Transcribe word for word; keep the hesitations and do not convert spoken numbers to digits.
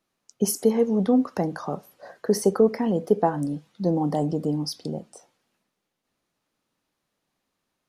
Espérez-vous donc, Pencroff, que ces coquins l'aient épargné? demanda Gédéon Spilett.